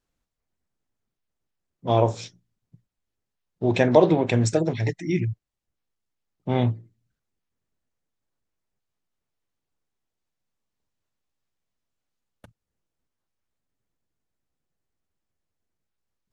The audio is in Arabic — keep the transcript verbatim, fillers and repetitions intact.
ما اعرفش. وكان برضه كان مستخدم حاجات تقيله. امم.